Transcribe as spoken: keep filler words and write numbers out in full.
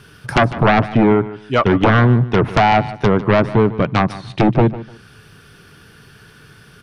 cusp last year. Yep. They're young, they're fast, they're aggressive, but not stupid.